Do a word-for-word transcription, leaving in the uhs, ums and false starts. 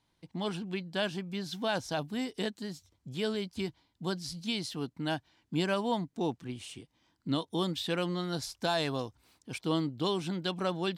может быть, даже без вас, а вы это делаете вот здесь, вот на мировом поприще. Но он все равно настаивал, что он должен добровольцем